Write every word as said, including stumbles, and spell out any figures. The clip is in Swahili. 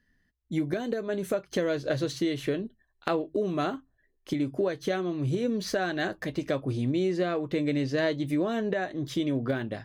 Uganda Manufacturers Association au UMA kilikuwa chama muhimu sana katika kuhimiza utengenezaji viwanda nchini Uganda.